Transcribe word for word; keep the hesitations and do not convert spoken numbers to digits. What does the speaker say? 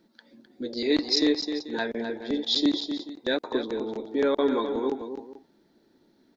Mu gihe cye nta bintu byinshi byakozwe mu mupira w'amaguru